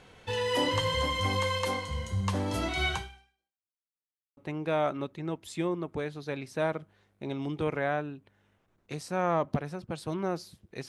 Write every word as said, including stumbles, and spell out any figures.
tenga, no tiene opción, no puede socializar en el mundo real, esa, para esas personas,